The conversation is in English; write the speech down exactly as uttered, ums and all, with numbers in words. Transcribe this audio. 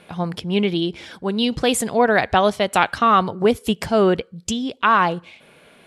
home community when you place an order at bellafit dot com with the code D I